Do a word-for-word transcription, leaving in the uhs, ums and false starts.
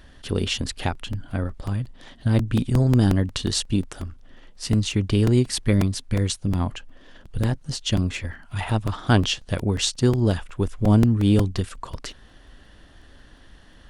"Congratulations, Captain," I replied, "and I'd be ill-mannered to dispute them, since your daily experience bears them out. But at this juncture, I have a hunch that we're still left with one real difficulty."